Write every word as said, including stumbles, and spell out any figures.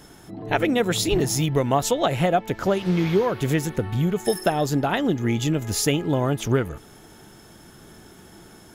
Having never seen a zebra mussel, I head up to Clayton, New York to visit the beautiful Thousand Island region of the Saint Lawrence River.